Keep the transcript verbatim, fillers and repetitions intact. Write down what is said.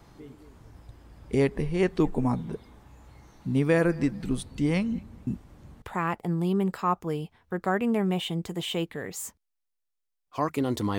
එයට හේතු කුමක්ද? නිවැරදි දෘෂ්ටියෙන් Pratt and Lehman Copley regarding their mission to the Shakers. Hearken unto my